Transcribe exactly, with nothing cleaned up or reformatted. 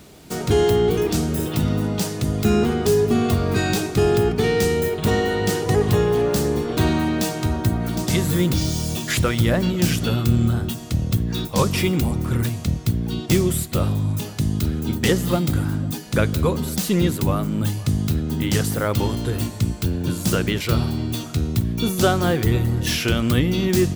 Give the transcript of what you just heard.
Извини, что я нежданно, очень мокрый и устал, без звонка, как гость незваный, я с работы забежал. Занавешенный вид